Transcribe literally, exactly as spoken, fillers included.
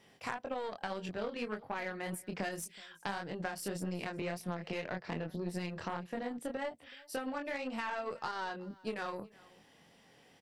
capital eligibility requirements because um, investors in the M B S market are kind of losing confidence a bit. So I'm wondering how, um, you know,